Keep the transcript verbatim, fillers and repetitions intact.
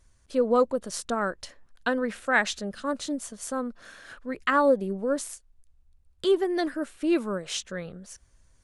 He awoke with a start, unrefreshed and conscious of some reality worse even than her feverish dreams.